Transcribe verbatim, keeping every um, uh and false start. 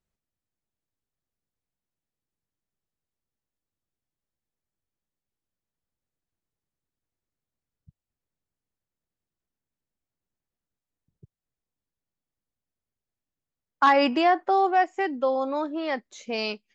Idea तो वैसे दोनों ही अच्छे हैं।